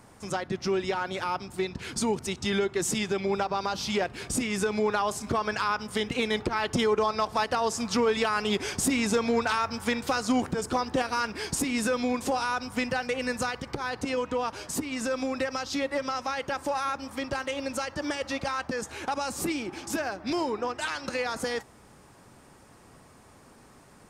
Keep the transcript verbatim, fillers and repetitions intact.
Seite Giuliani, Abendwind sucht sich die Lücke, Season aber marschiert, Season außen kommen, Abendwind, innen Karl Theodor noch weit außen Giuliani, Season Abendwind versucht es, kommt heran, Season vor Abendwind an der Innenseite Karl Theodor, Season der marschiert immer weiter vor Abendwind an der Innenseite Magic Artist, aber Season und Andreas Elf